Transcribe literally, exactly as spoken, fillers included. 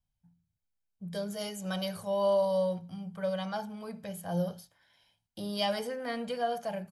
Entonces manejo mm, programas muy pesados y a veces me han llegado hasta